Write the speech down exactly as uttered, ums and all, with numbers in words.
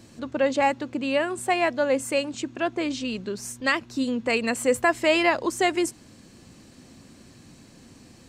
do projeto Criança e Adolescente Protegidos. Na quinta e na sexta-feira, o serviço